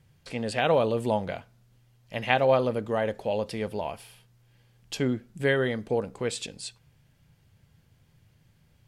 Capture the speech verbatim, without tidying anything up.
is how do I live longer? And how do I live a greater quality of life? Two very important questions.